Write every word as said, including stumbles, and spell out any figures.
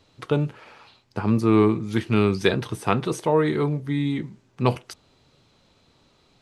drin. Da haben sie sich eine sehr interessante Story irgendwie noch